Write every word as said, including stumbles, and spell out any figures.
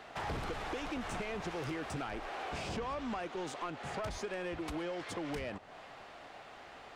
The big intangible here tonight, Shawn Michaels' unprecedented will to win.